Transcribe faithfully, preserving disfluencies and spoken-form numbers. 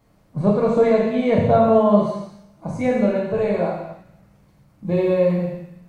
Nosotros hoy aquí estamos haciendo la entrega de